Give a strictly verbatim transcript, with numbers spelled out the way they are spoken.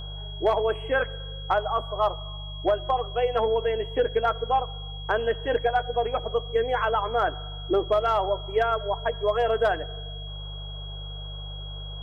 وهو الشرك الأصغر. والفرق بينه وبين الشرك الأكبر أن الشرك الأكبر يحبط جميع الأعمال من صلاة وصيام وحج وغير ذلك،